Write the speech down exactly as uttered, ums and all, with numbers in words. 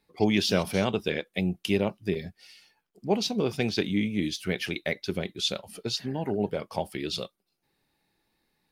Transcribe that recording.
pull yourself out of that and get up there. What are some of the things that you use to actually activate yourself? It's not all about coffee, is it?